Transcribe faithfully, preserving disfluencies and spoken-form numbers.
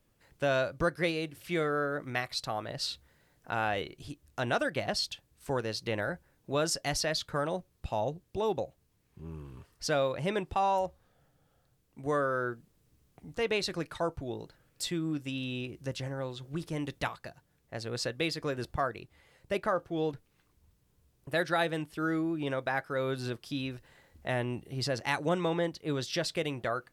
The Brigade Fuhrer Max Thomas. Uh, he, another guest for this dinner was S S Colonel Paul Blobel. Mm. So him and Paul were, they basically carpooled to the the general's weekend dacha, as it was said, basically this party. They carpooled. They're driving through, you know, back roads of Kyiv, and he says, at one moment, it was just getting dark.